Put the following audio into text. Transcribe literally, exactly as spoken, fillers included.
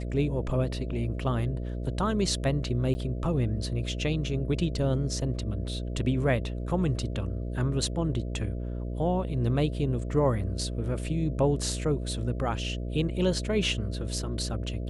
artistically or poetically inclined, the time is spent in making poems and exchanging witty turns sentiments, to be read, commented on, and responded to, or in the making of drawings with a few bold strokes of the brush, in illustrations of some subject.